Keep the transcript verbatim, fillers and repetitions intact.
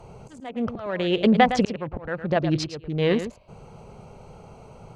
This is Megan Cloherty, investigative reporter for W T O P News.